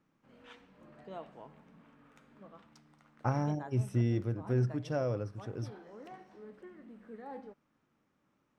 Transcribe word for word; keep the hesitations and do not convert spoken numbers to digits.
그래갖고 뭐가? 이게 아, y 나중에 sí, pues, pues he 가면 escuchado, la he escuchado. es- 맞지? 원래 왜 틀리지 그래야지